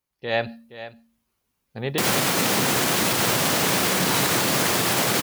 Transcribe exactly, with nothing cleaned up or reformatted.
เกมเกมอันนี้ดิ